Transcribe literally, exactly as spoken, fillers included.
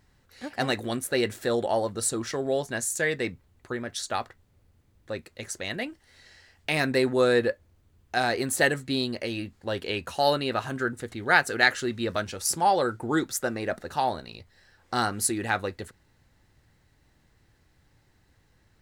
Okay. And, like, once they had filled all of the social roles necessary, they pretty much stopped, like, expanding. And they would, uh, instead of being a, like, a colony of one hundred fifty rats, it would actually be a bunch of smaller groups that made up the colony. Um, so you'd have, like, different...